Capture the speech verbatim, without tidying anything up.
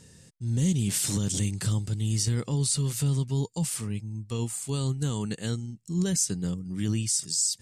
Many flooding companies are also available offering both well-known and lesser-known releases.